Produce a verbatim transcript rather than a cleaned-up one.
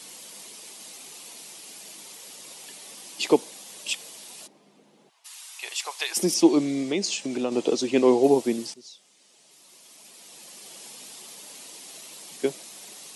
Ich glaube, ich, ja, ich glaube, der ist nicht so im Mainstream gelandet, also hier in Europa wenigstens.